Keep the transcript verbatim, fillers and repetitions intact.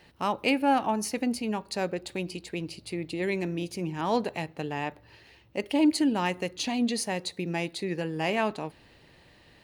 However, on seventeenth October twenty twenty-two, during a meeting held at the lab, it came to light that changes had to be made to the layout of